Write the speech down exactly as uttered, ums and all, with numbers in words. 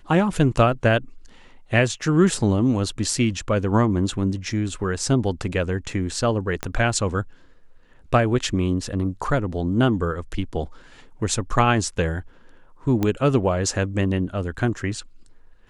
I often thought that as Jerusalem was besieged by the Romans when the Jews were assembled together to celebrate the Passover, by which means an incredible number of people were surprised there who would otherwise have been in other countries,